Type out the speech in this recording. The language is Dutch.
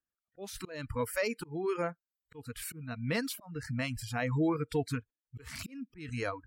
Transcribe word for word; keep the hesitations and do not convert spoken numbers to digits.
Apostelen en profeten horen tot het fundament van de gemeente. Zij horen tot de beginperiode.